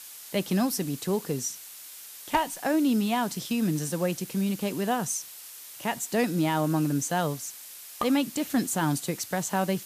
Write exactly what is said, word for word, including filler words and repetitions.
They can also be talkers. Cats only meow to humans as a way to communicate with us. Cats don't meow among themselves. They make different sounds to express how they